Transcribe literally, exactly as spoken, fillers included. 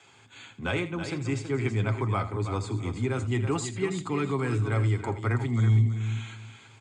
Najednou jsem zjistil, že mě na chodbách rozhlasu i výrazně dospělí kolegové zdraví jako první.